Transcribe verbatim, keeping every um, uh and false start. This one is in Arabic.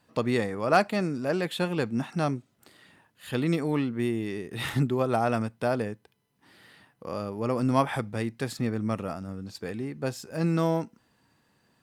طبيعي، ولكن لأقول لك شغلة، نحن خلّيني أقول بدول العالم التالت، ولو إنه ما باحب هاي التسمية بالمرّة أنا بالنسبة إلي، بس إنه